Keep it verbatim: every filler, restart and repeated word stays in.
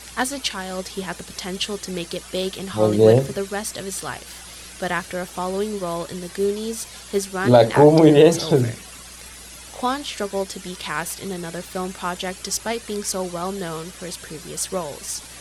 As a child, he had the potential to make it big in Hollywood okay. for the rest of his life, but after a following role in The Goonies, his run in acting was over. Kwan struggled to be cast in another film project despite being so well known for his previous roles.